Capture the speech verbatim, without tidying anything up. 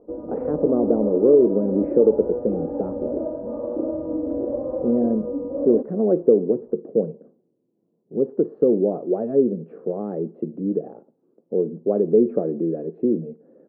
a half a mile down the road when we showed up at the same stoplight. And it was kind of like the, what's the point? What's the so what? Why did I even try to do that? Or why did they try to do that? Excuse me.